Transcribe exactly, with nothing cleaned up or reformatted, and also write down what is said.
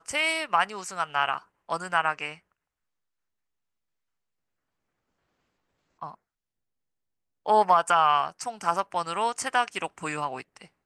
제일 많이 우승한 나라. 어느 나라게? 어, 어, 맞아. 총 다섯 번으로 최다 기록 보유하고 있대.